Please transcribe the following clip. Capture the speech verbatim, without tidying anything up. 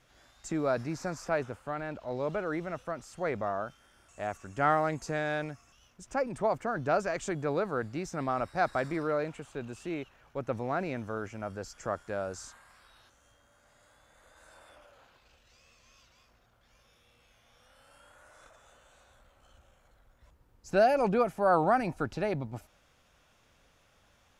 to uh, desensitize the front end a little bit, or even a front sway bar. After Darlington, this Titan twelve turn does actually deliver a decent amount of pep. I'd be really interested to see what the Valenian version of this truck does. So that'll do it for our running for today, but before